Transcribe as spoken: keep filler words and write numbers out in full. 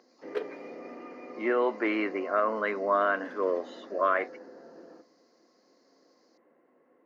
You'll be the only one who'll swipe